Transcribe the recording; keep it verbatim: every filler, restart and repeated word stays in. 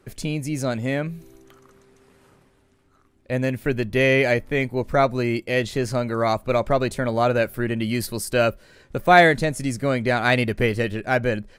fifteensies on him. And then for the day, I think we'll probably edge his hunger off, but I'll probably turn a lot of that fruit into useful stuff. The fire intensity is going down. I need to pay attention. I've been